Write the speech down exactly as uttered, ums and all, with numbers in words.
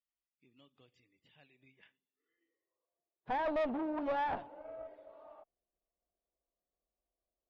You've not gotten it. Hallelujah. Hallelujah.